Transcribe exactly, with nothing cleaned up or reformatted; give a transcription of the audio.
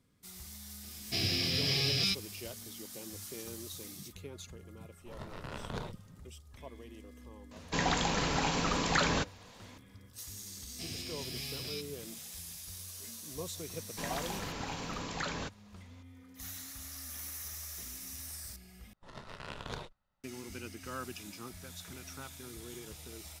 You don't want to hit this with a jet because you'll bend the fins, and you can't straighten them out if you have one. There's called a radiator comb. You just go over this gently and mostly hit the bottom. A little bit of the garbage and junk that's kind of trapped there in the radiator fins.